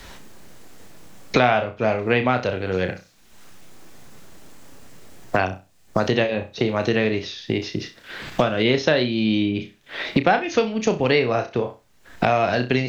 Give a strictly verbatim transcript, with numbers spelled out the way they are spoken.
Claro, claro, Grey Matter creo que era. Ah, materia, sí, materia gris, sí, sí, sí. Bueno, y esa y... Y para mí fue mucho por ego esto. Ah, al principio